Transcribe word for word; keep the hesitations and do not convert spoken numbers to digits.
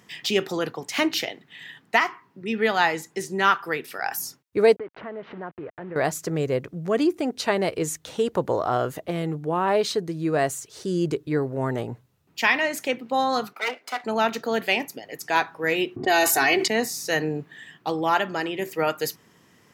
geopolitical tension. That, we realize, is not great for us. You're right that China should not be underestimated. What do you think China is capable of, and why should the U S heed your warning? China is capable of great technological advancement. It's got great uh, scientists and a lot of money to throw at this.